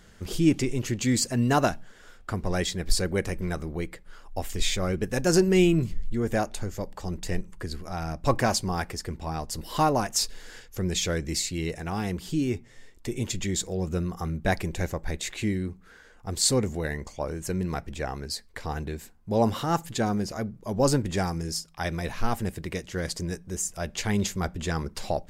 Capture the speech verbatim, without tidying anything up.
I'm here to introduce another compilation episode. We're taking another week off this show, but that doesn't mean you're without Tofop content, because uh, Podcast Mike has compiled some highlights from the show this year, and I am here to introduce all of them. I'm back in Tofop H Q. I'm sort of wearing clothes. I'm in my pajamas, kind of. Well, I'm half pajamas. I, I was in pajamas. I made half an effort to get dressed, and that this I changed for my pajama top.